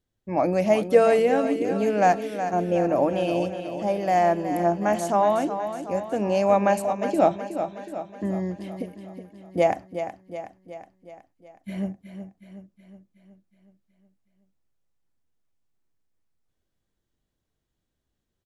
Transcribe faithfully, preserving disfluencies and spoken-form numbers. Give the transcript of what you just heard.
Mọi người hay chơi á, ví dụ như là à, mèo nổ nè, hay là à, ma sói. Có từng nghe qua ma sói chưa? Ừ. Dạ, dạ, dạ, dạ, dạ, dạ.